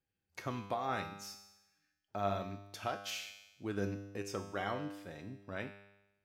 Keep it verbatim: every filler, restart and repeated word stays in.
combines um, touch with an, it's a round thing, right?